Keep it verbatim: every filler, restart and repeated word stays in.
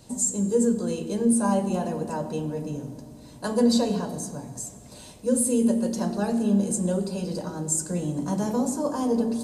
invisibly inside the other without being revealed. I'm going to show you how this works. You'll see that the Templar theme is notated on screen, and I've also added a